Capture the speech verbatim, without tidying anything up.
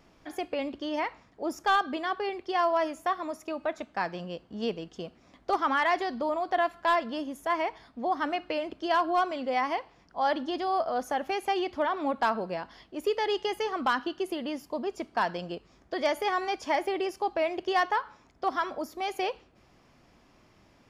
से पेंट की है उसका बिना पेंट किया हुआ हिस्सा हम उसके ऊपर चिपका देंगे। ये देखिए, तो हमारा जो दोनों तरफ का ये हिस्सा है वो हमें पेंट किया हुआ मिल गया है और ये जो सरफेस है ये थोड़ा मोटा हो गया। इसी तरीके से हम बाकी की सीडीज़ को भी चिपका देंगे। तो जैसे हमने छह सीडीज़ को पेंट किया था तो हम उसमें से